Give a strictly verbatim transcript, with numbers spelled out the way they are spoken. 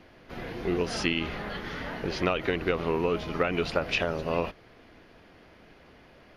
We will see. It's not going to be able to load to the Rando Slap channel though.